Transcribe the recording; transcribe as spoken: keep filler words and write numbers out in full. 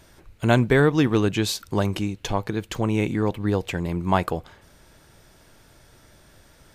An unbearably religious, lanky, talkative twenty-eight-year-old realtor named Michael